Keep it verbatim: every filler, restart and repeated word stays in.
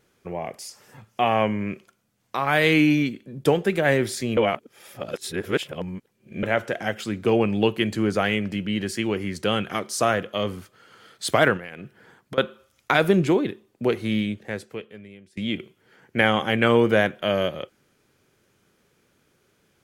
Watts. Um, I don't think I have seen. Um, I'd have to actually go and look into his I M D B to see what he's done outside of Spider-Man. But I've enjoyed what he has put in the M C U. Now I know that uh,